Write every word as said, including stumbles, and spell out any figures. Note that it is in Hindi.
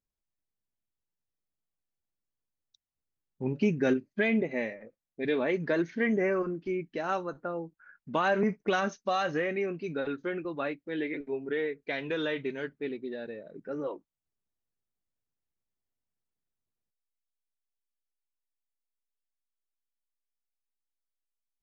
उनकी गर्लफ्रेंड है। मेरे भाई गर्लफ्रेंड है उनकी, क्या बताओ। बारहवीं क्लास पास है नहीं, उनकी गर्लफ्रेंड को बाइक पे लेके घूम रहे, कैंडल लाइट डिनर पे लेके जा रहे हैं यार, गजब।